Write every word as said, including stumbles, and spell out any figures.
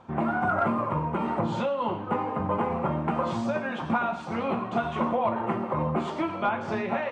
Zoom. Sinners pass through and touch a quarter. Scoot back, say, hey.